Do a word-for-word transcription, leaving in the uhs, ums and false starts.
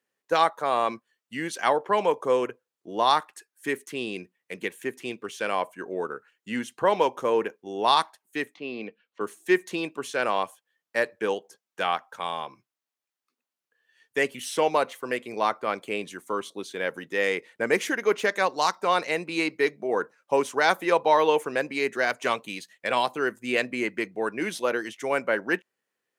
dot com. Use our promo code locked fifteen and get fifteen percent off your order. Use promo code locked fifteen for fifteen percent off at built dot com. Thank you so much for making Locked On Canes your first listen every day. Now make sure to go check out Locked On N B A Big Board. Host Rafael Barlow from N B A Draft Junkies and author of the N B A Big Board newsletter is joined by Rich